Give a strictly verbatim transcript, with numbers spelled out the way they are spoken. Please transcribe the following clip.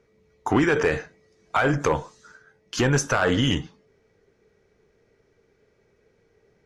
¡ Cuídate! ¡ alto! ¿Quién está allí?